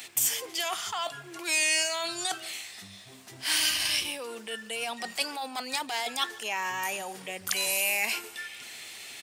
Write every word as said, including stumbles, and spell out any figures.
Jahat banget. Ya udah deh, yang penting momennya banyak ya. Ya udah deh.